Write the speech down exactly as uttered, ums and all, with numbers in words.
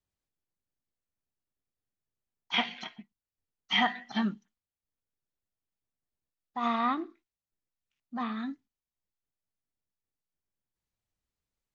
Bang, bang,